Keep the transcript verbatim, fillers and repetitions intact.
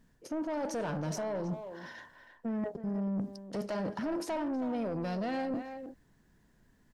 풍부하지 않아서 음, 일단 한국 사람이 오면은